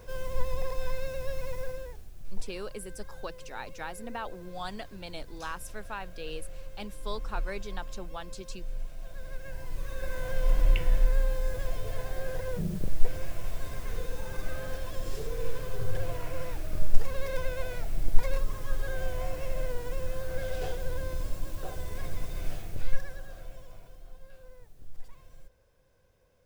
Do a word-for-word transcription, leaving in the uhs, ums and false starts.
Two is it's a quick dry. Dries in about one minute, lasts for five days, and full coverage in up to one to two.